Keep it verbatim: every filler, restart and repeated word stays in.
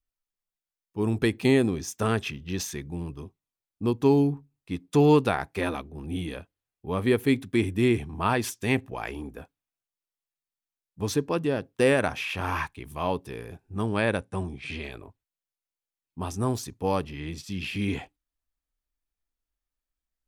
Por um pequeno instante de segundo, notou que toda aquela agonia o havia feito perder mais tempo ainda. Você pode até achar que Walter não era tão ingênuo, mas não se pode exigir